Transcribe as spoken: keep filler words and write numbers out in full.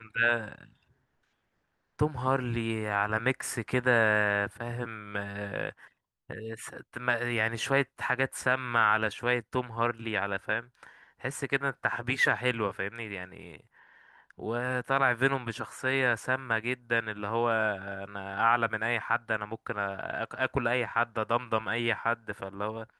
ده توم هارلي على ميكس كده، فاهم؟ آه، آه، س- ما- يعني شوية حاجات سامة على شوية توم هارلي على، فاهم؟ تحس كده التحبيشة حلوة، فاهمني يعني. وطلع فينوم بشخصية سامة جدا، اللي هو انا اعلى من اي حد، انا ممكن أ- اكل اي حد، ادمدم اي حد، فاللي هو